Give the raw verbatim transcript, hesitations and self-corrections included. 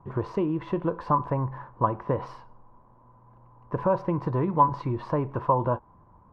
If receive should look something like this. The first thing to do once you've saved the folder